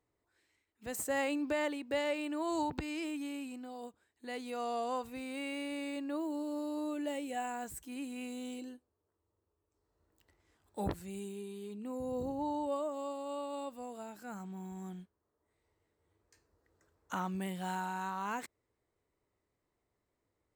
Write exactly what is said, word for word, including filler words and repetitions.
ושאין בליבנו ביינו ליובינו לישכיל. אובינו אוב ורחמון אמרח